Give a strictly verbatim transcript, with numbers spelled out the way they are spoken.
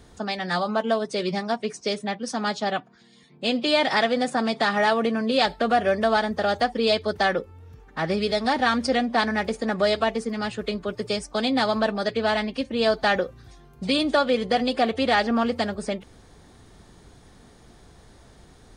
November లో వచ్చే విధంగా ఫిక్స్ చేసినట్లు సమాచారం. ఎన్టీఆర్ అరవింద సమేత హడావుడి నుండి అక్టోబర్ రెండో వారం తర్వాత ఫ్రీ అయిపోతాడు. అదేవిధంగా రామ్ చరణ్ తాను నటిస్తున్న బోయపాటి సినిమా షూటింగ్ పూర్తి చేసుకుని నవంబర్ మొదటి వారానికి ఫ్రీ అవుతాడు. దీంతో వీరిద్దరిని కలిపి రాజమౌళి తనకు సెంట్